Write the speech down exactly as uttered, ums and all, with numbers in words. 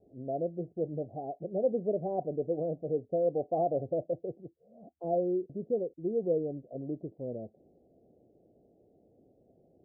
none of this wouldn't have happened. None of this would have happened if it weren't for his terrible father. I do feel that Leah Williams and Lucas Wernick